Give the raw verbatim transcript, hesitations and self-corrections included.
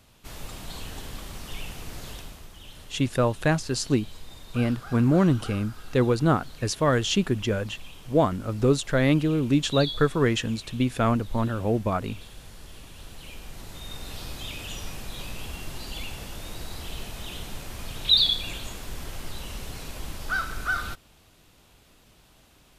She fell fast asleep, and when morning came, there was not, as far as she could judge, one of those triangular leech-like perforations to be found upon her whole body.